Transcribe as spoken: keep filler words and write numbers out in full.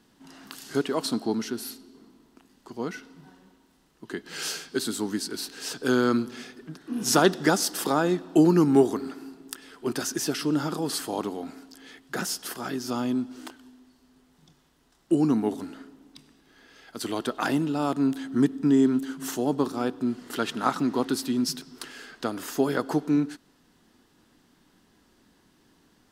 Hört ihr auch so ein komisches Geräusch? Okay, es ist so, wie es ist. Ähm, seid gastfrei ohne Murren. Und das ist ja schon eine Herausforderung. Gastfrei sein ohne Murren. Also Leute einladen, mitnehmen, vorbereiten, vielleicht nach dem Gottesdienst, dann vorher gucken,